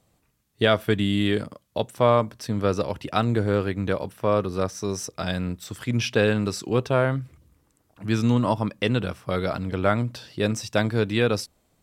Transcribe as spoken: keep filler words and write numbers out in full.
Ja, für die Opfer beziehungsweise auch die Angehörigen der Opfer, du sagst es, ein zufriedenstellendes Urteil. Wir sind nun auch am Ende der Folge angelangt. Jens, ich danke dir, dass